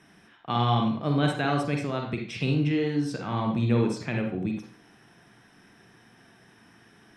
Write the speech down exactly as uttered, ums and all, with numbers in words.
Um, unless Dallas makes a lot of big changes, um, we know it's kind of a weak